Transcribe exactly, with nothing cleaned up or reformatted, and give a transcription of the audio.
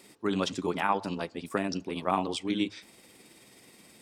really much into going out and like making friends and playing around. I was really